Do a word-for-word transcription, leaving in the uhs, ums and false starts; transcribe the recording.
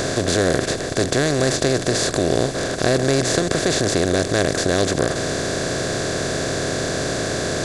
observed that during my stay at this school, I had made some proficiency in mathematics and algebra.